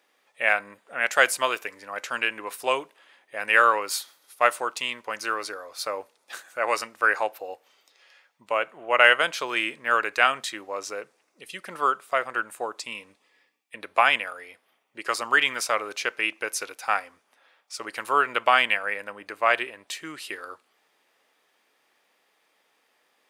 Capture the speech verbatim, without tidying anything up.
And I mean, I tried some other things. You know, I turned it into a float, and the error was five fourteen point zero zero, so that wasn't very helpful. But what I eventually narrowed it down to was that if you convert five hundred fourteen into binary, because I'm reading this out of the chip eight bits at a time, so we convert it into binary and then we divide it in two here.